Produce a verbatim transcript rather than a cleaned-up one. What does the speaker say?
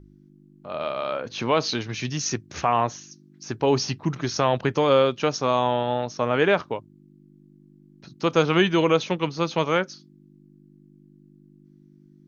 Euh, tu vois, c'est- je me suis dit, c'est, enfin, c'est pas aussi cool que ça en prétend, euh, tu vois, ça en, ça en avait l'air, quoi. Toi, t'as jamais eu de relation comme ça sur Internet?